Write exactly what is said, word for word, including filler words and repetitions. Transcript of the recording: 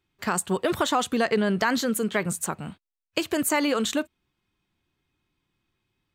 Podcast, wo Impro-SchauspielerInnen Dungeons and Dragons zocken. Ich bin Sally und schlüpfe